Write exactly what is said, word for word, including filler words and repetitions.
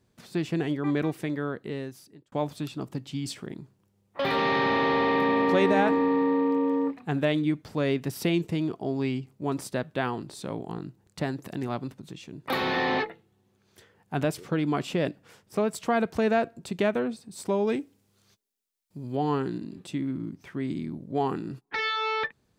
position and your middle finger is in twelfth position of the G string. Play that, and then you play the same thing, only one step down, so on tenth and eleventh position. And that's pretty much it. So let's try to play that together slowly. One, two, three, one.